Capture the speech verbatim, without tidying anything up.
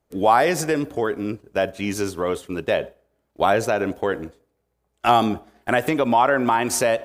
Why is it important that Jesus rose from the dead? Why is that important? Um, and I think a modern mindset